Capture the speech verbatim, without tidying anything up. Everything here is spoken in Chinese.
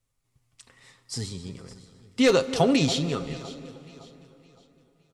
自信心有没有？第二个，同理心有没有？